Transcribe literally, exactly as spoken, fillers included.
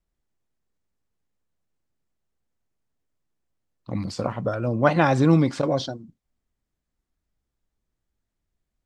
هم الصراحة بقى لهم واحنا عايزينهم يكسبوا عشان